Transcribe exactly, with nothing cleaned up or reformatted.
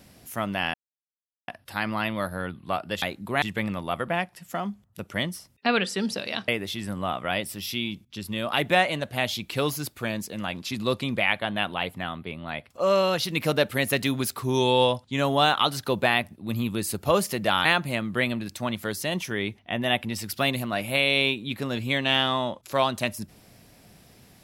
from that timeline where her lo- that she, she's bringing the lover back to, from the prince? I would assume so, yeah. That she's in love, right? So she just knew. I bet in the past she kills this prince and like she's looking back on that life now and being like, oh, I shouldn't have killed that prince. That dude was cool. You know what? I'll just go back when he was supposed to die, grab him, bring him to the twenty-first century, and then I can just explain to him like, hey, you can live here now for all intents and